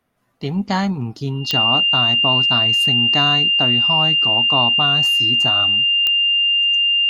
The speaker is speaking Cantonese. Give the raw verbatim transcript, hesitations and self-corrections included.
點解唔見左大埔大盛街對開嗰個巴士站